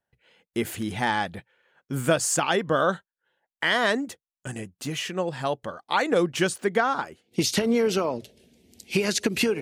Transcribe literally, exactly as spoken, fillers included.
if he had the cyber and an additional helper. I know just the guy. He's ten years old. He has computers.